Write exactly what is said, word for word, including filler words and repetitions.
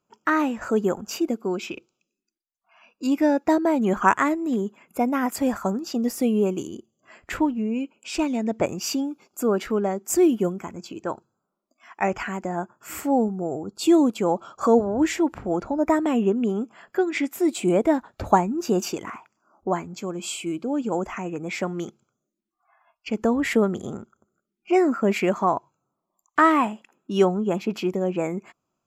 爱和勇气的故事。一个丹麦女孩安妮在纳粹横行的岁月里，出于善良的本心，做出了最勇敢的举动。而她的父母、舅舅和无数普通的丹麦人民更是自觉地团结起来，挽救了许多犹太人的生命。这都说明，任何时候，爱永远是值得人